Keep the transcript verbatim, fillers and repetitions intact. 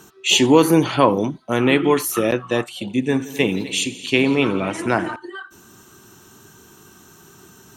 She wasn't home; a neighbor said that he didn't think she came in last night.